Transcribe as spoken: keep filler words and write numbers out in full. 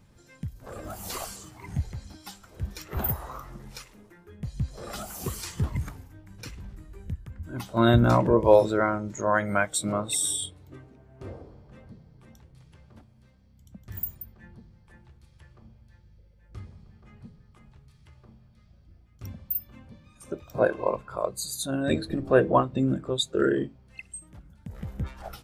My plan now revolves around drawing Maximus. They play a lot of cards this turn. I think it's going to play one thing that costs three.